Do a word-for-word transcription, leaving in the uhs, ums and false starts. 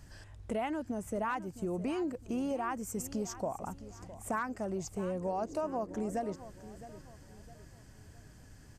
Trenutno se radi tubing i radi se ski škola. Sankalište je gotovo, klizalište